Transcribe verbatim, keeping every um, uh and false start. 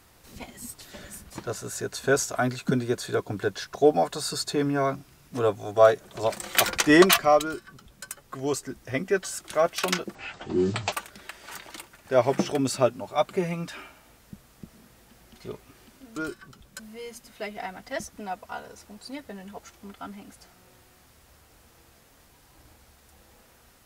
Fest, fest. Das ist jetzt fest. Eigentlich könnte ich jetzt wieder komplett Strom auf das System jagen. Oder wobei, also auf dem Kabelgewurstel hängt jetzt gerade schon. Mhm. Der Hauptstrom ist halt noch abgehängt. So. Willst du vielleicht einmal testen, ob alles funktioniert, wenn du den Hauptstrom dranhängst?